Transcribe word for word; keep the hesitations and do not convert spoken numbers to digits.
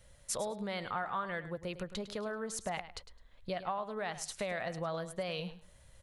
Old men are honored with a particular respect, yet all the rest fare as well as they.